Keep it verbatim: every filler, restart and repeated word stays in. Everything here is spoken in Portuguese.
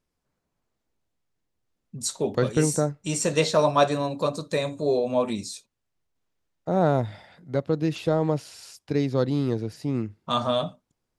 Desculpa. Pode E, c- perguntar. e você deixa ela marinando quanto tempo, ô Maurício? Ah, dá pra deixar umas três horinhas assim? Aham.